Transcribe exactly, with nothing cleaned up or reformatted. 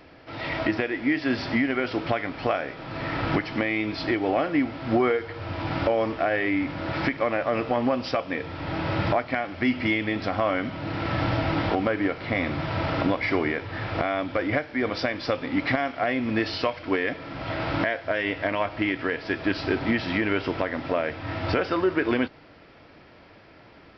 is that it uses universal plug and play, which means it will only work on a on, a, on one subnet. I can't V P N into home, or maybe I can, I'm not sure yet, um, but you have to be on the same subnet. You can't aim this software at a, an I P address. It just it uses universal plug and play, so that's a little bit limited.